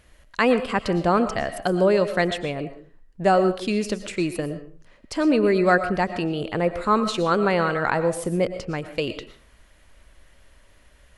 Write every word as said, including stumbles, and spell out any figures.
I am Captain Dantes, a loyal Frenchman, though accused of treason. Tell me where you are conducting me, and I promise you on my honor I will submit to my fate.